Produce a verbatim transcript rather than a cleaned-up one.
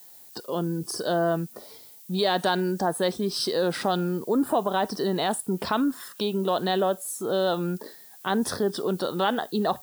und ähm, wie er dann tatsächlich äh, schon unvorbereitet in den ersten Kampf gegen Lord Naloth ähm, antritt und dann ihn auch